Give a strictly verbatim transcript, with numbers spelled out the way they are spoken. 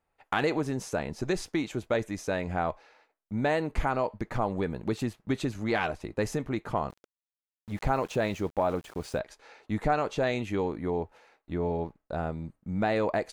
And it was insane. So this speech was basically saying how men cannot become women, which is which is reality. They simply can't. You cannot change your biological sex. You cannot change your your your um, male X